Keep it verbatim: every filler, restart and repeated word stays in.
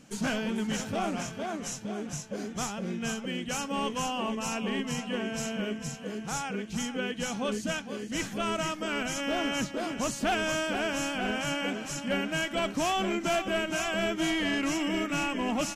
سن میخورم من نمیگم آقام علی میگه هر کی بگه حسین میخورمش حسین یه نگاه کن به دل بیرونم